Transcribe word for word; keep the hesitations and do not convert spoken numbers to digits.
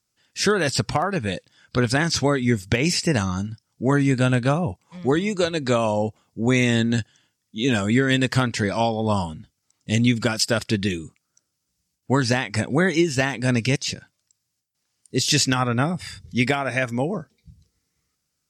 Sure, that's a part of it. But if that's where you've based it on, where are you going to go? Mm-hmm. Where are you going to go when, you know, you're in the country all alone and you've got stuff to do? Where's that? Go- where is that going to get you? It's just not enough. You got to have more.